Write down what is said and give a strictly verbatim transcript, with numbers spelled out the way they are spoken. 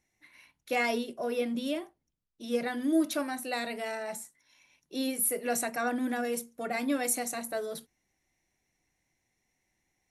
que hay hoy en día y eran mucho más largas y se lo sacaban una vez por año, a veces hasta dos